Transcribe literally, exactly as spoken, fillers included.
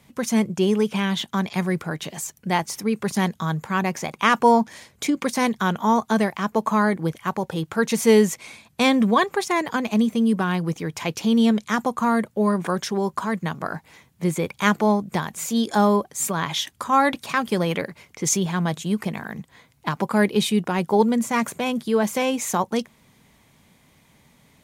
three percent daily cash on every purchase. That's three percent on products at Apple, two percent on all other Apple Card with Apple Pay purchases, and one percent on anything you buy with your titanium Apple Card or virtual card number. Visit apple.co slash card calculator to see how much you can earn. Apple Card issued by Goldman Sachs Bank U S A, Salt Lake.